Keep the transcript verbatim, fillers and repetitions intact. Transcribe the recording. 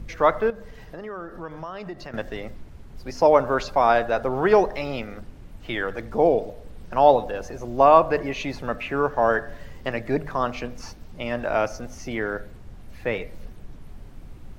instructive. And then you were reminded, Timothy, as we saw in verse five, that the real aim here, the goal in all of this, is love that issues from a pure heart and a good conscience and a sincere faith.